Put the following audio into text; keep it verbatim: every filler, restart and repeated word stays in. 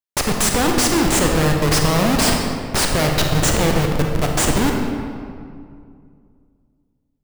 It stamps roots at Randall's heart, scratching his head in perplexity.